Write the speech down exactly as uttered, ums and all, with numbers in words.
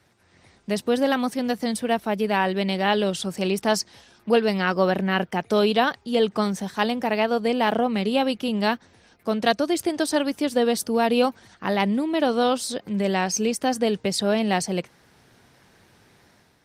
Después de la moción de censura fallida al B N G, los socialistas vuelven a gobernar Catoira y el concejal encargado de la romería vikinga contrató distintos servicios de vestuario a la número dos de las listas del P S O E en las elecciones.